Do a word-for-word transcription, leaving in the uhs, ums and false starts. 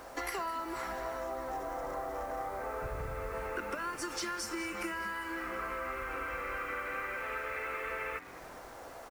Come, the birds have just begun.